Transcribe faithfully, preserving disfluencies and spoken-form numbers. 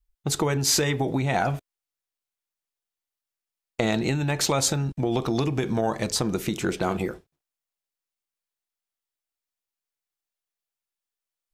Let's go ahead and save what we have. And in the next lesson, we'll look a little bit more at some of the features down here.